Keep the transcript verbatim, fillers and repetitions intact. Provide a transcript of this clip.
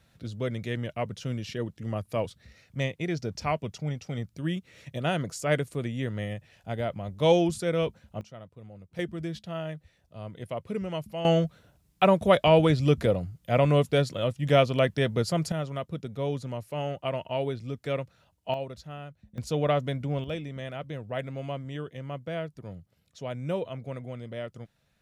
this button and gave me an opportunity to share with you my thoughts. Man, it is the top of twenty twenty-three, and I'm excited for the year, man. I got my goals set up. I'm trying to put them on the paper this time. Um, if I put them in my phone, I don't quite always look at them. I don't know if that's if you guys are like that, but sometimes when I put the goals in my phone, I don't always look at them all the time. And so what I've been doing lately, man, I've been writing them on my mirror in my bathroom. So I know I'm going to go in the bathroom